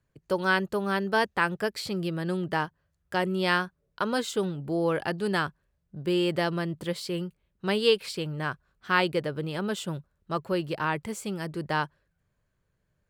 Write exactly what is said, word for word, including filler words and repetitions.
ꯇꯣꯉꯥꯟ ꯇꯣꯉꯥꯟꯕ ꯇꯥꯡꯀꯛꯁꯤꯡꯒꯤ ꯃꯅꯨꯡꯗ, ꯀꯅ꯭ꯌ ꯑꯃꯁꯨꯡ ꯕꯣꯔ ꯑꯗꯨꯅ ꯕꯦꯗ ꯃꯟꯇ꯭ꯔꯁꯤꯡ ꯃꯌꯦꯛ ꯁꯦꯡꯅ ꯍꯥꯏꯒꯗꯕꯅꯤ ꯑꯃꯁꯨꯡ ꯃꯈꯣꯏꯒꯤ ꯑꯔꯊꯁꯤꯡ ꯑꯗꯨꯗ